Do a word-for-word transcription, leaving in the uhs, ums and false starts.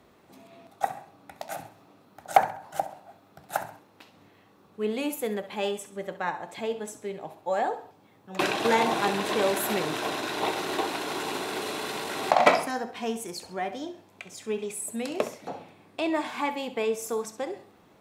We loosen the paste with about a tablespoon of oil and we blend until smooth. So the paste is ready, it's really smooth. In a heavy base saucepan,